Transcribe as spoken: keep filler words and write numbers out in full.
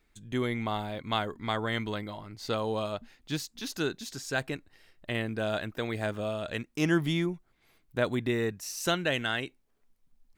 doing my my my rambling on. So uh, just just a just a second, and uh, and then we have uh, an interview that we did Sunday night